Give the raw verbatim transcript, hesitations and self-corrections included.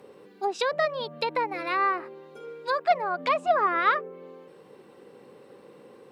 お外に行ってたなら僕のお菓子は？